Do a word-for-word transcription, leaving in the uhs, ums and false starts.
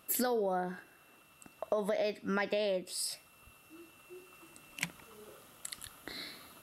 floor over at my dad's.